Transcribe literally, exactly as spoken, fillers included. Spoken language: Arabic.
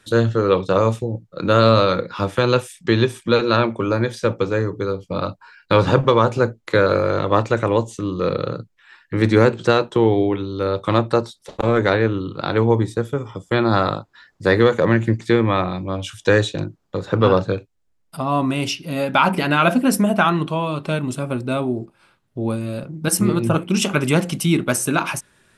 مسافر لو تعرفه ده، حرفيا لف بيلف بلاد العالم كلها، نفسي ابقى زيه كده. فلو تحب ابعت لك ابعت لك على الواتس ال- الفيديوهات بتاعته والقناة بتاعته، تتفرج عليه عليه وهو بيسافر. حرفيا ه- هتعجبك أماكن كتير ما ما شفتهاش يعني، لو تحب اه ابعتها لك. آه، ماشي. آه بعت لي، انا على فكره سمعت عنه طا- طاير مسافر ده و... و... بس ما ما مم. اتفرجتلوش على فيديوهات كتير، بس لا